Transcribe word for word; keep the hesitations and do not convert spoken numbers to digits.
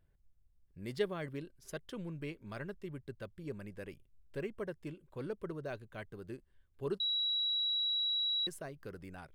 நிஜ வாழ்வில் சற்று முன்பே மரணத்தை விட்டு தப்பிய மனிதரை திரைப்படத்தில் கொல்லப்படுவதாகக் காட்டுவது பொருத்தமில்லை என்று தேசாய் கருதினார்.